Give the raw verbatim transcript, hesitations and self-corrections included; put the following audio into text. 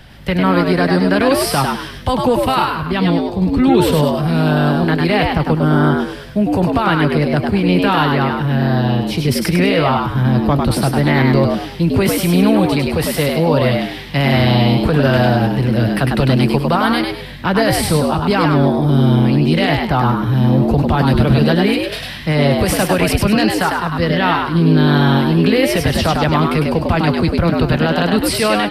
nove di Radio Onda Rossa. Poco fa abbiamo concluso eh, una diretta con uh, un compagno che da qui in Italia eh, ci descriveva eh, quanto sta avvenendo in questi minuti, in queste ore eh, in quel del cantone di Kobane. Adesso abbiamo eh, in diretta eh, un compagno proprio da lì. Eh, questa corrispondenza avverrà in uh, inglese, perciò abbiamo anche un compagno qui pronto per la traduzione.